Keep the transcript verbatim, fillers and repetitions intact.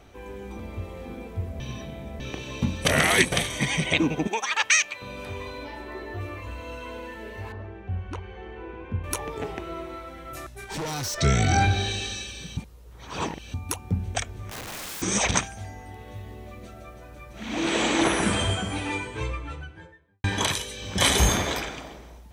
Frosting.